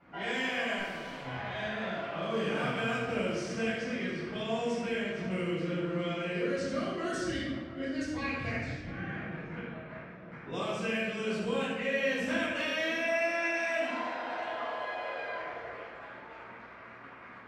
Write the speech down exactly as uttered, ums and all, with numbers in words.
Yeah. Oh, yeah. How about those sexy as balls dance moves, everybody? There is no mercy in this podcast. Los Angeles, what is happening?